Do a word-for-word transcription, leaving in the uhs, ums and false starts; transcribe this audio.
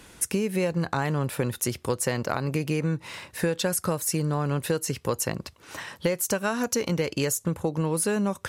werden einundfünfzig Prozent angegeben, für Trzaskowski neunundvierzig Prozent. Letzterer hatte in der ersten Prognose noch